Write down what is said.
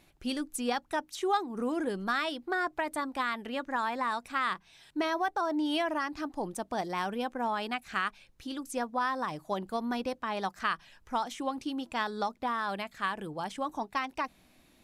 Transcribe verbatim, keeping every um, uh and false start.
พี่ลูกเจี๊ยบกับช่วงรู้หรือไม่มาประจำการเรียบร้อยแล้วค่ะแม้ว่าตอนนี้ร้านทำผมจะเปิดแล้วเรียบร้อยนะคะพี่ลูกเจี๊ยบว่าหลายคนก็ไม่ได้ไปหรอกค่ะเพราะช่วงที่มีการล็อกดาวน์นะคะหรือว่าช่วงของการกัก